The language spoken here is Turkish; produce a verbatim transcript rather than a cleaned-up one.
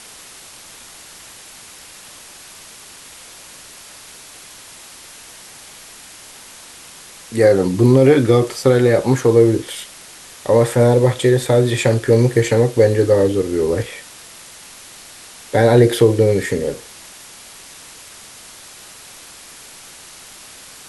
Yani bunları Galatasaray'la yapmış olabilir. Ama Fenerbahçe'yle sadece şampiyonluk yaşamak bence daha zor bir olay. Ben Alex olduğunu düşünüyorum.